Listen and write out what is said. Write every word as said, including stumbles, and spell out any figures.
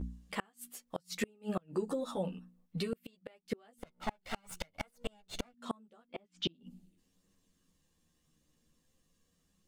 podcasts or streaming on Google Home. Do feedback to us at podcast at s p h dot com dot s g.